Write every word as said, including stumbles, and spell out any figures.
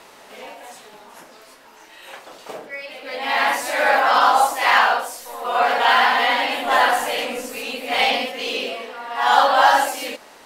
Great Master of all scouts, for thy many blessings we thank thee. Help us to